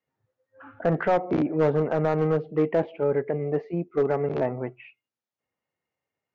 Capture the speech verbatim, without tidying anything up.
Entropy was an anonymous data store written in the C programming language.